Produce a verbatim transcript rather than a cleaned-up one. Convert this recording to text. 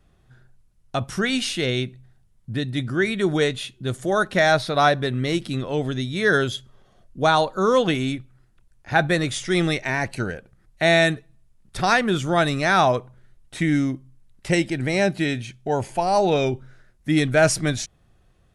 appreciate the degree to which the forecasts that I've been making over the years, while early, have been extremely accurate. And time is running out to take advantage or follow the investments